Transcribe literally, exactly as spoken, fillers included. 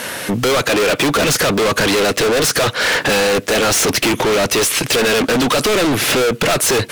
Była kariera piłkarska, była kariera trenerska, teraz od kilku lat jest trenerem edukatorem w pracy